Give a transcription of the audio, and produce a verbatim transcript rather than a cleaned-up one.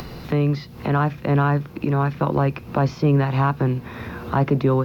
things, and I and I, you know, I felt like by seeing that happen, I could deal with